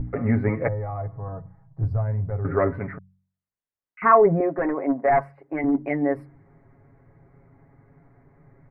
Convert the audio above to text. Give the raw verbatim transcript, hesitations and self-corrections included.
using A I for designing better drugs and treatments. How are you going to invest in, in this